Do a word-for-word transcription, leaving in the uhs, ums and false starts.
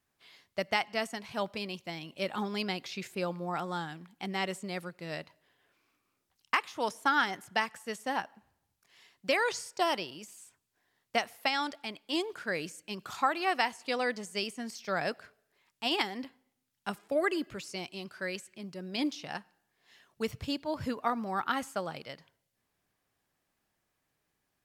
that that doesn't help anything. It only makes you feel more alone, and that is never good. Actual science backs this up. There are studies that found an increase in cardiovascular disease and stroke and a forty percent increase in dementia with people who are more isolated.